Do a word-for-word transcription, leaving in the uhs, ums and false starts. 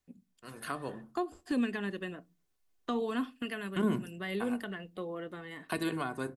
อืมครับผมก็คือมันกำลังจะเป็นแบบโตเนาะมันกำลังเป็นอืมเหมือนวัยอ่ารุ่นกำลังโตอะไรประมาณเนี้ยใครจะเป็นหมาตัว